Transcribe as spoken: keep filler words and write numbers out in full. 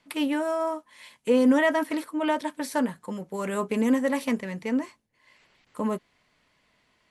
que yo eh, no era tan feliz como las otras personas, como por opiniones de la gente, ¿me entiendes? Como,